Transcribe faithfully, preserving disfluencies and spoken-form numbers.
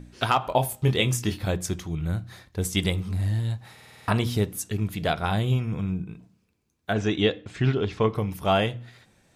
habe oft mit Ängstlichkeit zu tun, ne? Dass die denken, hä, kann ich jetzt irgendwie da rein? Und also ihr fühlt euch vollkommen frei.